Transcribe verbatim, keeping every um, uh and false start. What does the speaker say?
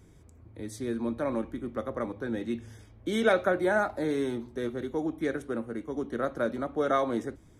eh, si desmontan o no el pico y placa para motos de Medellín. Y la alcaldía eh, de Federico Gutiérrez, bueno, Federico Gutiérrez a través de un apoderado me dice